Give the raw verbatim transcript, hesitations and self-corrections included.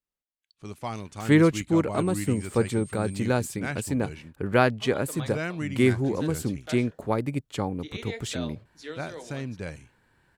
ꯐꯤꯔꯣꯖꯄꯨꯔ ꯑꯃꯁꯨꯡ ꯐꯖꯜꯀꯥ ꯖꯤꯂꯥꯁꯤꯡ ꯑꯁꯤꯅ ꯔꯥꯖ꯭ꯌ ꯑꯁꯤꯗ ꯒꯦꯍꯨ ꯑꯃꯁꯨꯡ ꯆꯦꯡ ꯈ꯭ꯋꯥꯏꯗꯒꯤ ꯆꯥꯎꯅ ꯄꯨꯊꯣꯛꯄꯁꯤꯡꯅꯤ꯫